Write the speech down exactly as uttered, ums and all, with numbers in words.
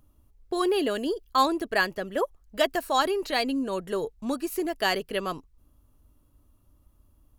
పూణెలోని ఔంధ్ ప్రాంతంలో గత foreign training నోడ్లో ముగిసిన కార్యక్రమం.